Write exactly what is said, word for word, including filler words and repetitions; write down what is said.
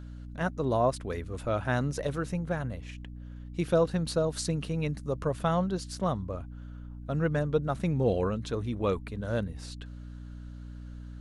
At the last wave of her hands everything vanished. He felt himself sinking into the profoundest slumber, and remembered nothing more until he woke in earnest.